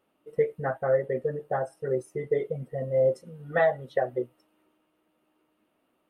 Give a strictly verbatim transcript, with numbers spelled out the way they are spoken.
یک نفره بدون دسترسی به اینترنت منع می‌شوید.